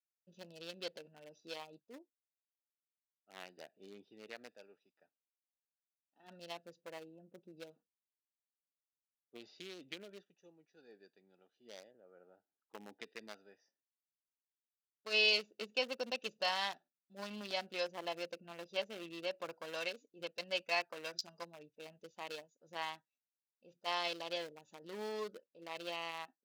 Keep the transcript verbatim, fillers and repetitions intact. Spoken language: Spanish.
Ingeniería en biotecnología, ¿y tú? Ah, ya, y ingeniería metalúrgica. Ah, mira, pues por ahí un poquillo. Pues sí, yo no había escuchado mucho de biotecnología, eh, la verdad. ¿Cómo qué temas ves? Pues es que haz de cuenta que está muy, muy amplio. O sea, la biotecnología se divide por colores y depende de cada color son como diferentes áreas. O sea, está el área de la salud, el área